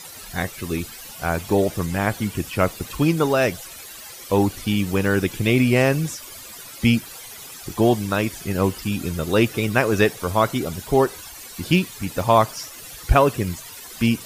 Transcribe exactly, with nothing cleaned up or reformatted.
actually. Uh, goal from Matthew Tkachuk between the legs. O T winner. The Canadiens beat the Golden Knights in O T in the late game. That was it for hockey on the court. The Heat beat the Hawks. The Pelicans beat